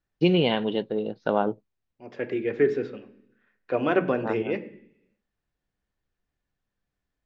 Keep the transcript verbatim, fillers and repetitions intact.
जी नहीं आया मुझे तो ये सवाल। अच्छा ठीक है, फिर से सुनो। कमर हाँ बंधे, हाँ।